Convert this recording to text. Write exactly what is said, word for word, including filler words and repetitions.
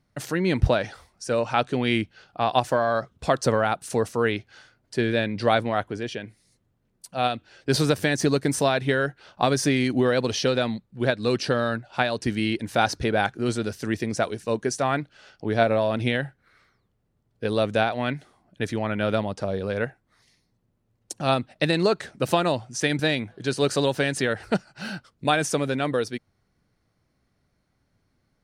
a freemium play. So how can we uh, offer our parts of our app for free to then drive more acquisition? Um, this was a fancy looking slide here. Obviously, we were able to show them we had low churn, high L T V, and fast payback. Those are the three things that we focused on. We had it all in here. They loved that one. And if you want to know them, I'll tell you later. Um, and then look, the funnel, same thing. It just looks a little fancier, minus some of the numbers.